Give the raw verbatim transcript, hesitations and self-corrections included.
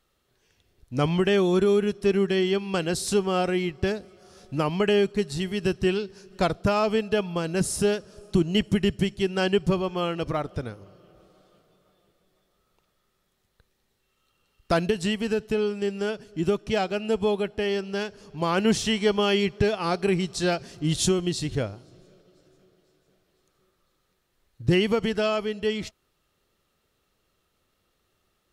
നമ്മുടെ ഓരോരുത്തരുടെയും മനസ്സ് മാറിയിട്ട് നമ്മുടെയൊക്കെ ജീവിതത്തിൽ കർത്താവിൻ്റെ മനസ്സ് തുന്നിപ്പിടിപ്പിക്കുന്ന അനുഭവമാണ് പ്രാർത്ഥന. തൻ്റെ ജീവിതത്തിൽ നിന്ന് ഇതൊക്കെ അകന്നു പോകട്ടെ എന്ന് മാനുഷികമായിട്ട് ആഗ്രഹിച്ച ഈശോ മിശിഹ ദൈവപിതാവിൻ്റെ